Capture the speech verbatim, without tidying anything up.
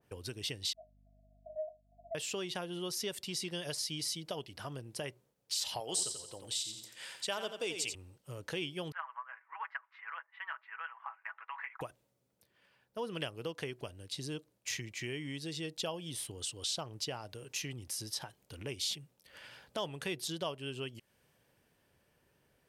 有这个现象。来说一下，就是说 C F T C 跟 S E C 到底他们在吵什么东西？其实它的背景，呃，可以用这样的方式。如果讲结论，先讲结论的话，两个都可以管。那为什么两个都可以管呢？其实取决于这些交易所所上架的虚拟资产的类型。那我们可以知道，就是说，